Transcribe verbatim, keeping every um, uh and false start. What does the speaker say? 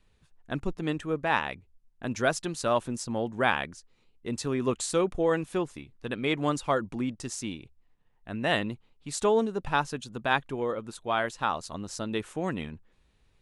and put them into a bag, and dressed himself in some old rags, until he looked so poor and filthy that it made one's heart bleed to see. And then he stole into the passage at the back door of the squire's house on the Sunday forenoon,